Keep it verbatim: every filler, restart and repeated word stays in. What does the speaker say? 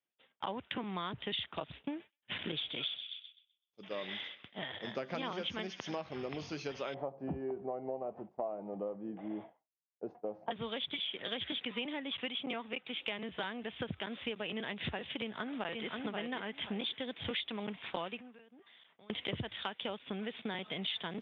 automatisch kostenpflichtig. Verdammt. Äh, Und da kann ja, ich jetzt ich mein, nichts machen. Da muss ich jetzt einfach die neun Monate zahlen, oder wie, wie ist das? Also richtig, richtig gesehen, Herr Lich, würde ich Ihnen ja auch wirklich gerne sagen, dass das Ganze hier bei Ihnen ein Fall für den Anwalt den ist. Anwalt wenn da halt nicht Ihre Zustimmungen vorliegen würden und der Vertrag ja aus Unwissenheit entstanden